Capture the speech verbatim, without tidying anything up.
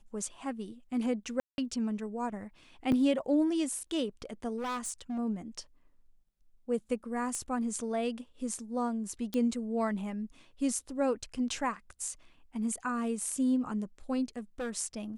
was heavy and had dragged him underwater, and he had only escaped at the last moment. With the grasp on his leg, his lungs begin to warn him, his throat contracts, and his eyes seem on the point of bursting